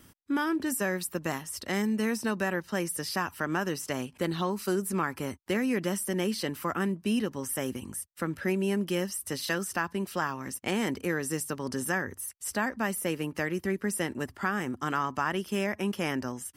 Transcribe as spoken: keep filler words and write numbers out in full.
Mom deserves the best, and there's no better place to shop for Mother's Day than Whole Foods Market. They're your destination for unbeatable savings. From premium gifts to show-stopping flowers and irresistible desserts. Start by saving thirty-three percent with Prime on all body care and candles.